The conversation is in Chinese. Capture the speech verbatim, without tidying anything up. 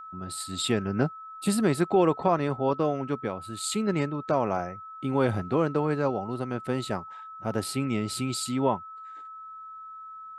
我们实现了呢？其实每次过了跨年活动，就表示新的年度到来，因为很多人都会在网络上面分享他的新年新希望。